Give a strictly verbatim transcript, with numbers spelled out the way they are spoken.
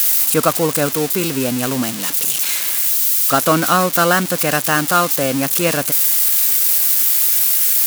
joka kulkeutuu pilvien ja lumen läpi. Katon alta lämpö kerätään talteen ja kierrätetään.